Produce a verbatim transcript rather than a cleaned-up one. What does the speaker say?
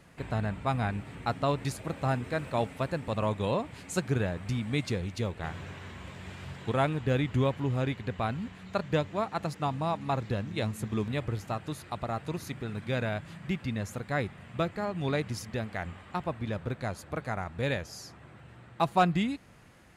ketahanan pangan atau Dispertahankan Kabupaten Ponorogo segera di meja hijaukan. Kurang dari dua puluh hari ke depan, terdakwa atas nama Mardan yang sebelumnya berstatus aparatur sipil negara di dinas terkait bakal mulai disidangkan apabila berkas perkara beres. Afandi